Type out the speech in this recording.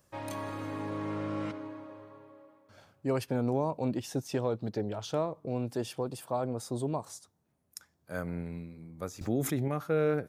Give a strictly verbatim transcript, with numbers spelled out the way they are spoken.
Jo, ich bin der Noah und ich sitze hier heute mit dem Jascha und ich wollte dich fragen, was du so machst. Ähm, was ich beruflich mache,